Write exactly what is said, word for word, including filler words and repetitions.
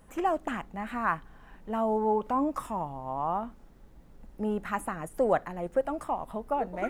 ที่เราตัดนะคะเราต้องขอมีภาษาสวดอะไรเพื่อต้องขอเขาก่อนไหม